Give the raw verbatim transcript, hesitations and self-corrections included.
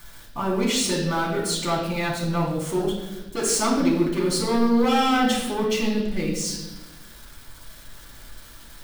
"I wish," said Margaret, striking out a novel thought, "that somebody would give us all a large fortune apiece."